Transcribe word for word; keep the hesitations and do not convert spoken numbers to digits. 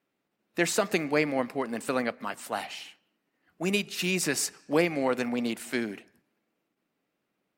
There's something way more important than filling up my flesh. We need Jesus way more than we need food.